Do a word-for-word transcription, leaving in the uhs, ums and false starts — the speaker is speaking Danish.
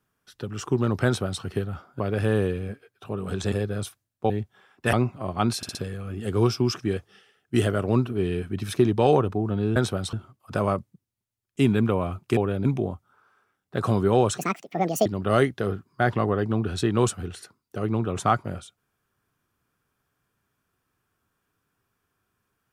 Der blev skudt med nogle panserværnsraketter. Der havde, jeg tror det var Helsinge, havde deres borg, der og rense, og jeg kan også huske, vi, vi havde været rundt ved, ved de forskellige borgere, der boede dernede i panserværnsraketter, og der var en af dem, der var gennem der en indbord. Der kommer vi over og skal snakke, for hvem jeg har set. Der var ikke, der var, mærkeligt nok var der ikke nogen, der havde set noget som helst. Der var ikke nogen, der ville snakke med os.